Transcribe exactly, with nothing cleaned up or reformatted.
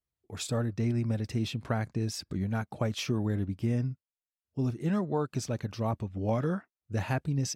or start a daily meditation practice, but you're not quite sure where to begin? Well, if inner work is like a drop of water, the happiness